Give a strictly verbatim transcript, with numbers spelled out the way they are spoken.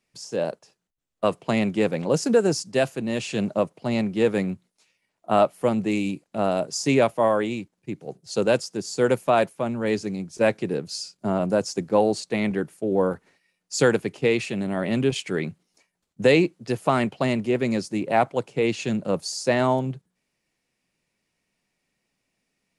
set of planned giving. Listen to this definition of planned giving uh, from the uh, C F R E people. So that's the Certified Fundraising Executives. Uh, that's the gold standard for certification in our industry. They define planned giving as the application of sound